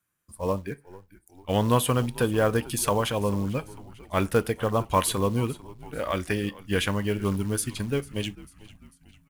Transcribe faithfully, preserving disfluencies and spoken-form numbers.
falan diye. Ondan sonra bir yerdeki savaş alanında Alita tekrardan parçalanıyordu. Alita'yı yaşama geri döndürmesi için de mecbur